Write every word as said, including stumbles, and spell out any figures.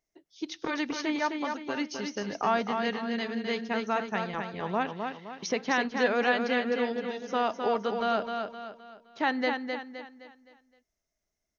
Hiç böyle bir şey yapmadıkları için işte ailelerinin evindeyken zaten yapmıyorlar. İşte kendi öğrenci evleri olduysa orada da kendileri